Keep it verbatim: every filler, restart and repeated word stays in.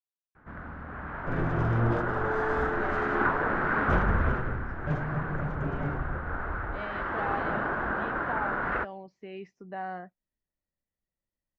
Então, você estudar